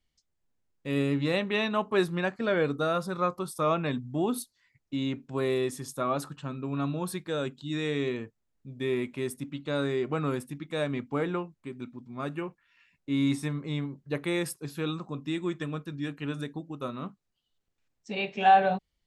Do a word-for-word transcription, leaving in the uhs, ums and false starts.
Eh, bien, bien, no, pues mira que la verdad hace rato estaba en el bus y pues estaba escuchando una música de aquí de, de que es típica de, bueno, es típica de mi pueblo, que es del Putumayo, y, se- y ya que es- estoy hablando contigo y tengo entendido que eres de Cúcuta, ¿no? Sí, claro.